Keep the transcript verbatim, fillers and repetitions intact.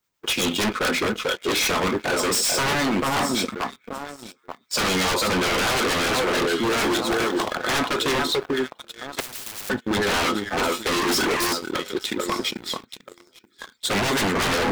change in pressure is shown as a sine function. Something else to note out is here we have amplitudes. We have the phases of the two functions. So moving